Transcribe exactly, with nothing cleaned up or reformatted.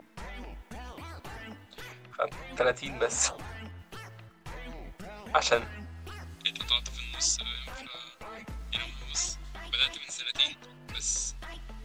ثلاثين بس عشان اتقطعت في النص ف يعني بص بدأت من سنتين بس